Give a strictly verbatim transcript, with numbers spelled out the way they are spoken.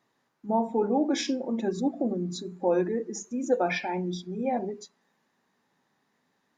Morphologischen Untersuchungen zufolge ist diese wahrscheinlich näher mit